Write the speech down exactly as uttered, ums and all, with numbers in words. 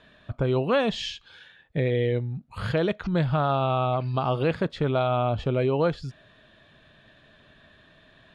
אתה יורש, חלק מהמערכת של היורש